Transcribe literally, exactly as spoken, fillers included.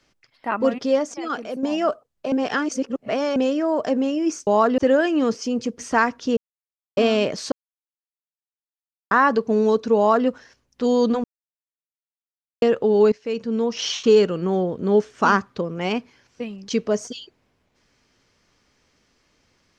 Tamanho Porque que assim, é ó, que eles é meio. são? É, me- ah, esse grupo é meio, é meio espólio, estranho, assim, tipo, pensar que Hum, é solado com outro óleo, tu não ter o efeito no cheiro, no, no sim, olfato, né? sim. Tipo assim,